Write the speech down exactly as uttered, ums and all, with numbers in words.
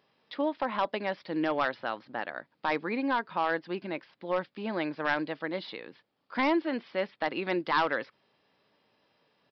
Tool for helping us to know ourselves better. By reading our cards, we can explore feelings around different issues. Crayons insist that even doubters